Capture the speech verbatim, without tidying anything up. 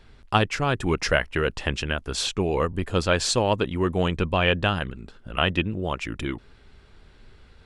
I tried to attract your attention at the store because I saw that you were going to buy a diamond, and I didn't want you to.